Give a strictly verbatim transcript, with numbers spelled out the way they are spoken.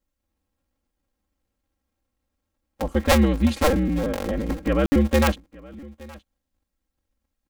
هو الفكرة إن مفيش، لأن يعني جبال يوم تاني عشان جبال يوم تاني عشان